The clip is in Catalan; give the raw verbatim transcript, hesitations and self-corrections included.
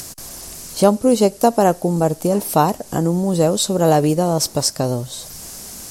Hi ha un projecte per a convertir el far en un museu sobre la vida dels pescadors.